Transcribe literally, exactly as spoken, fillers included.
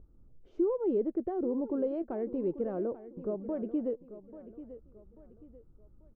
ஷூவை எதுக்கு தான் ரூமுக்குள்ளேயே கழட்டி வைக்கிறாளோ, கப் அடிக்குது.